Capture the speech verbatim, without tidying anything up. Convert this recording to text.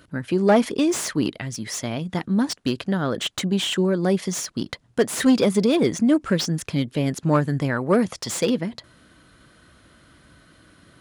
Or if your life is sweet, as you say, that must be acknowledged. To be sure, life is sweet. But sweet as it is, no persons can advance more than they are worth to save it.